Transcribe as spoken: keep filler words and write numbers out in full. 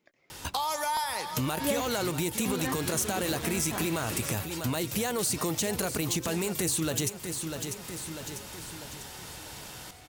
Marchiolla ha l'obiettivo di contrastare la crisi climatica, ma il piano si concentra principalmente sulla gestione